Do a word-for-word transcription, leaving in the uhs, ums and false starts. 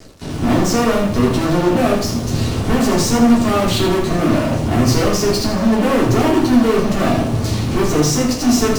On sale, thirteen hundred bucks. Here's a seventy-five Chevy Camaro. On sale, sixteen hundred dollars. Drive it two days and try. Here's a sixty-six